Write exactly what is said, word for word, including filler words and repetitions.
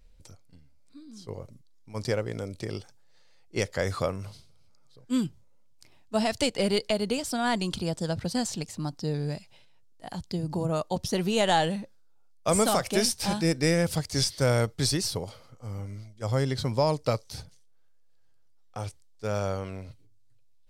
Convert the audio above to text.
Mm. Så monterar vi in en till eka i sjön. Så. Mm. Vad häftigt. Är det, är det det som är din kreativa process? Liksom att, du, att du går och observerar ja, men saker? Faktiskt, ja. det, det är faktiskt uh, precis så. Um, jag har ju liksom valt att, att um,